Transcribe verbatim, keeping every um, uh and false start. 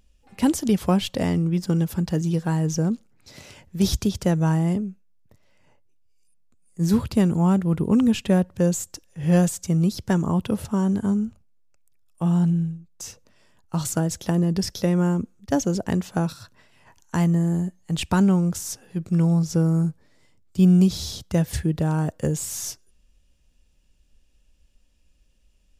Kannst du dir vorstellen, wie so eine Fantasiereise? Wichtig dabei, such dir einen Ort, wo du ungestört bist, hörst dir nicht beim Autofahren an und auch so als kleiner Disclaimer, das ist einfach eine Entspannungshypnose, die nicht dafür da ist,